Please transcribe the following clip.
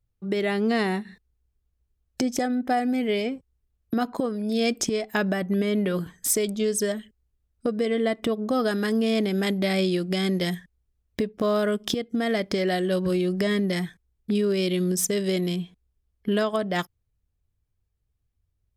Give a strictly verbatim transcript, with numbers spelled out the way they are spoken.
obedo anga tic amipamire ma kom nyiŋe tye Albert Mendo Sejuza obedo latuk goga ma ngene mada i Uganda pi poro kit ma latelo lobo Uganda Yoweri Museveni loko dak